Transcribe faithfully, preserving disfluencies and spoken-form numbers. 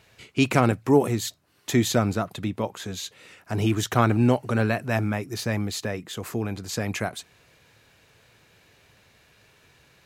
he kind of brought his two sons up to be boxers, and he was kind of not going to let them make the same mistakes or fall into the same traps.